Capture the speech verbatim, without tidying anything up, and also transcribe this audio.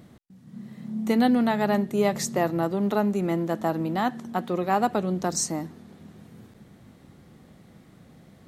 Tenen una garantia externa d'un rendiment determinat atorgada per un tercer.